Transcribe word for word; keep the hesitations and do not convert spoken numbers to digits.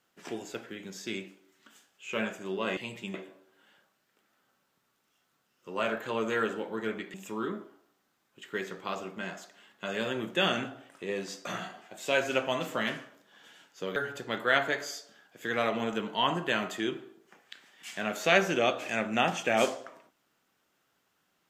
pull this up here, you can see shining through the light, painting it. The lighter color there is what we're going to be painting through, which creates our positive mask. Now the other thing we've done is I've sized it up on the frame. So here I took my graphics, I figured out I wanted them on the down tube, and I've sized it up and I've notched out